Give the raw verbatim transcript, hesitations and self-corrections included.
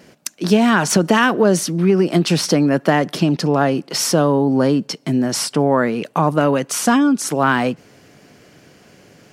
Yeah, so that was really interesting that that came to light so late in the story, although it sounds like